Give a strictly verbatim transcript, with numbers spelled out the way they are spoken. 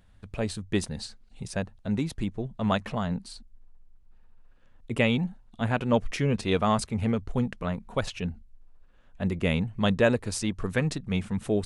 "The place of business," he said, "and these people are my clients." Again, I had an opportunity of asking him a point-blank question, and again my delicacy prevented me from forcing